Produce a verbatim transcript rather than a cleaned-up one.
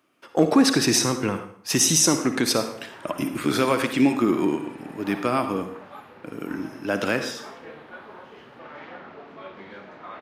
En quoi est-ce que c'est simple ? C'est si simple que ça ? Alors, il faut savoir effectivement qu'au au départ, euh, l'adresse